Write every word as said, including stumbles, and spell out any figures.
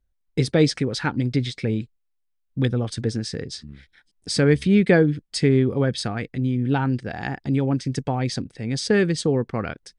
is basically what's happening digitally with a lot of businesses. Mm. So if you go to a website and you land there and you're wanting to buy something, a service or a product,